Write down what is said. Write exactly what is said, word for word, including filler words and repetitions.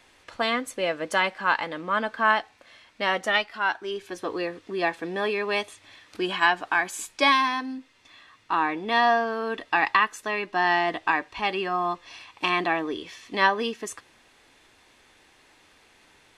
plants. We have a dicot and a monocot. Now a dicot leaf is what we're, we are familiar with. We have our stem, our node, our axillary bud, our petiole, and our leaf. Now leaf is